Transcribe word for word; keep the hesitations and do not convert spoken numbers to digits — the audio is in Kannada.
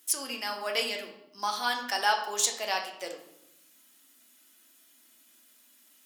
ಮೈಸೂರಿನ ಒಡೆಯರು ಮಹಾನ್ ಕಲಾ ಪೋಷಕರಾಗಿದ್ದರು.